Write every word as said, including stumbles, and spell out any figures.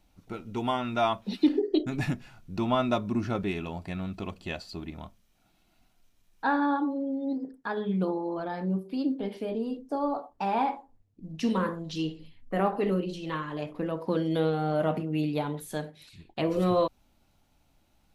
Per- domanda, domanda a bruciapelo che non te l'ho chiesto prima. Ehm, allora, il mio film preferito è Jumanji, però quello originale, quello con eh, Robbie Williams. È uno